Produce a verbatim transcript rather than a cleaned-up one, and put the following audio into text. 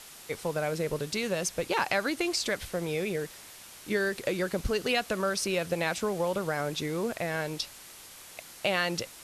grateful that I was able to do this. But yeah, everything's stripped from you. You're you're you're completely at the mercy of the natural world around you, and and